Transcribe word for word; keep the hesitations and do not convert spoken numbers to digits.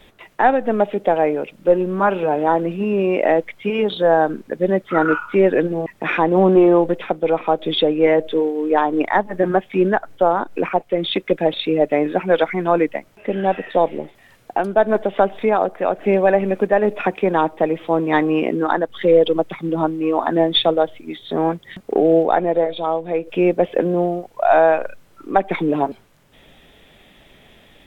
أبدا ما في تغير بالمرة. يعني هي كتير بنت يعني كتير إنه حنونة وبتحب الراحات والجيات، ويعني أبدا ما في نقطة لحتى نشك بهالشي هذا. يعني رحنا رايحين هوليداي كنا بطرابلس، بعدنا اتصلت فيها قلت لي ولا هي كده تحكينا على التليفون يعني إنه أنا بخير وما تحملوا همي وأنا إن شاء الله سيسون وأنا راجعة وهيك، بس إنه آه ما تحملوا همي.